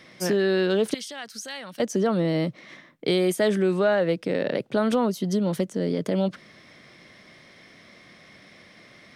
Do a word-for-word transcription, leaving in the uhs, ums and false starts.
Ouais. Se réfléchir à tout ça et en fait se dire mais et ça je le vois avec euh, avec plein de gens où tu te dis mais en fait il y a tellement